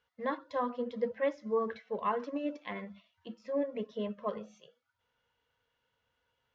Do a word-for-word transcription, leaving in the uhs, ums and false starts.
Not talking to the press worked for Ultimate and it soon became policy.